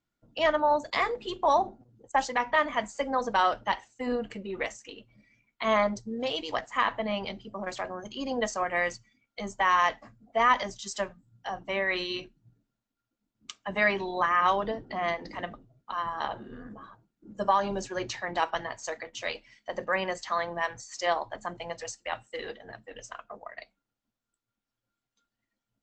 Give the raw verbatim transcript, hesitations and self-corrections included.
animals and people, especially back then, had signals about that food could be risky. And maybe what's happening in people who are struggling with eating disorders is that that is just a, a very a very loud and kind of um, the volume is really turned up on that circuitry, that the brain is telling them still that something is risky about food and that food is not rewarding.